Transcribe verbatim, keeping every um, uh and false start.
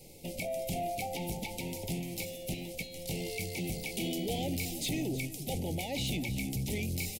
One, two, buckle my shoe. Three.